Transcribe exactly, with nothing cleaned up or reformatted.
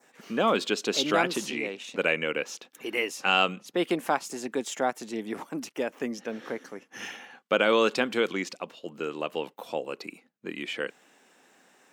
No, it's just a strategy that I noticed. It is. Um, Speaking fast is a good strategy if you want to get things done quickly. But I will attempt to at least uphold the level of quality that you shared.